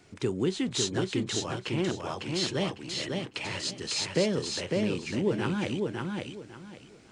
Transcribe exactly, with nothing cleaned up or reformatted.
The wizard snuck into our camp while we slept and cast a spell that made you and I